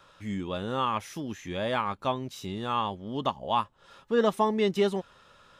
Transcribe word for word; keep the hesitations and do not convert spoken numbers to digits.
语文啊、数学呀、钢琴啊、舞蹈啊。为了方便接送，